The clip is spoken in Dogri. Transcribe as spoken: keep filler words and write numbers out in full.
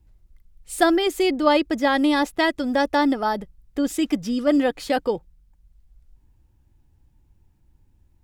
समें सिर दोआई पजाने आस्तै तुं'दा धन्नवाद। तुस इक जीवन रक्षक ओ।